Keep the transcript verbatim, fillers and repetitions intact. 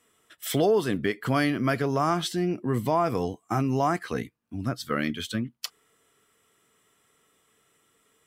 Flaws in Bitcoin make a lasting revival unlikely. Well, that's very interesting.